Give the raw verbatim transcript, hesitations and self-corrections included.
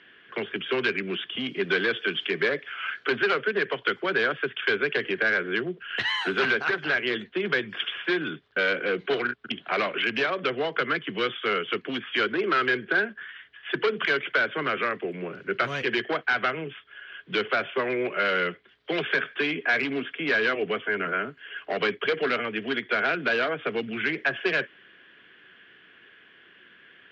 circonscription de Rimouski et de l'Est du Québec. Il peut dire un peu n'importe quoi. D'ailleurs, c'est ce qu'il faisait quand il était à radio. Je veux dire, le test de la réalité va être difficile euh, pour lui. Alors, j'ai bien hâte de voir comment il va se, se positionner, mais en même temps, c'est pas une préoccupation majeure pour moi. Le Parti ouais. québécois avance de façon euh, concertée à Rimouski et ailleurs au Bas-Saint-Laurent. On va être prêt pour le rendez-vous électoral. D'ailleurs, ça va bouger assez rapidement.